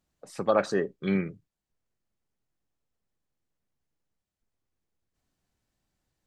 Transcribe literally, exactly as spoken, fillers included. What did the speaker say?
素晴らしい。うん。